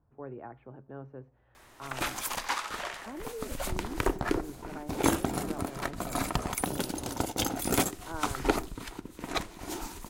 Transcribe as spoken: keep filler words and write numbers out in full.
for the actual hypnosis. Um, how many of these things that I have throughout my life? Um,